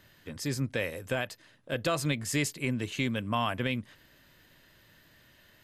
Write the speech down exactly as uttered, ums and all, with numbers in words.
isn't there, that uh, doesn't exist in the human mind? I mean,